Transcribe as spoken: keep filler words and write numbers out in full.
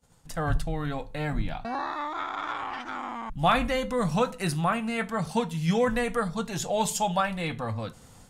territorial area. My neighborhood is my neighborhood. Your neighborhood is also my neighborhood.